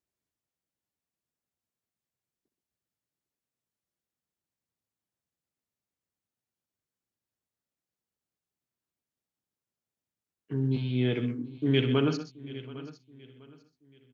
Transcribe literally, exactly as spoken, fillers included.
Mi, her- mi hermana,